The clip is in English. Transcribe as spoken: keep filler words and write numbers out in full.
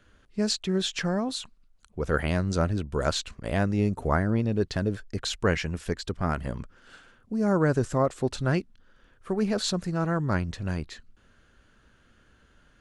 "Yes, dearest Charles?" with her hands on his breast and the inquiring and attentive expression fixed upon him. "We are rather thoughtful tonight, for we have something on our mind tonight."